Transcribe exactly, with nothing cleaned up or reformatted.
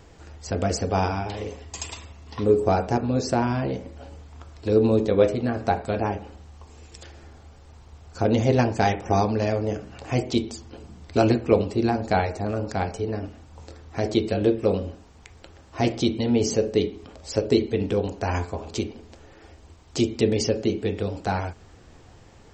สบายๆมือขวาทับมือซ้ายหรือมือจะไว้ที่หน้าตักก็ได้คราวนี้ให้ร่างกายพร้อมแล้วเนี่ยให้จิตระลึกลงที่ร่างกายทั้งร่างกายที่นั่งให้จิตระลึกลงให้จิตเนี่ยมีสติสติเป็นดวงตาของจิตจิตจะมีสติเป็นดวงตา